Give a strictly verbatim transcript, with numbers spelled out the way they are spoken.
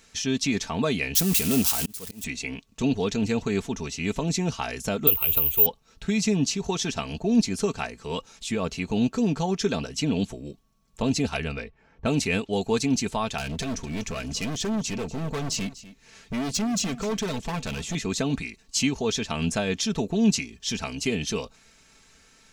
世纪场外衍生品论坛昨天举行，中国证监会副主席方星海在论坛上说，推进期货市场供给侧改革需要提供更高质量的金融服务。方星海认为，当前我国经济发展正处于转型升级的攻关期，与经济高质量发展的需求相比，期货市场在制度供给、市场建设、